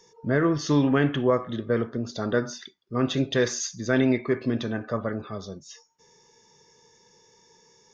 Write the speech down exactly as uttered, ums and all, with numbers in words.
Merrill soon went to work developing standards, launching tests, designing equipment and uncovering hazards.